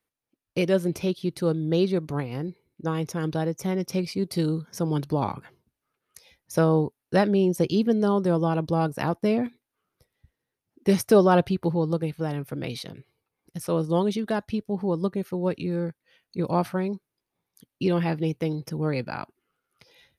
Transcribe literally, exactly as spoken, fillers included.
It doesn't take you to a major brand. nine times out of ten, it takes you to someone's blog. So that means that even though there are a lot of blogs out there, there's still a lot of people who are looking for that information. And so as long as you've got people who are looking for what you're you're offering, you don't have anything to worry about.